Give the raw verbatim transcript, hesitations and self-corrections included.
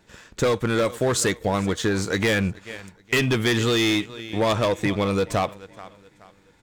to open it up for Saquon, which is, again, individually, while healthy, one of the top